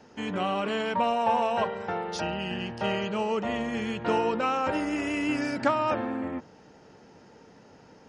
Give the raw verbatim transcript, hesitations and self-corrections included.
なれば地域の利となりゆかん